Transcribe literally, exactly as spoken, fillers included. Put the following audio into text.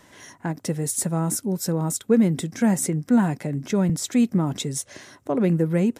Activists have asked, also asked women to dress in black and join street marches following the rape